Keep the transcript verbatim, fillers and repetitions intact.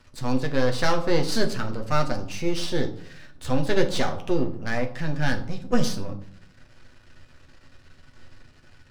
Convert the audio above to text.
从这个消费市场的发展趋势，从这个角度来看看，哎，为什么